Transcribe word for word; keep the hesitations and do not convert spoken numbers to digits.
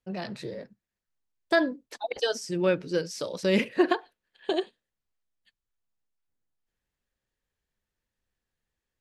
感觉。但台北这个词我也不是很熟，所以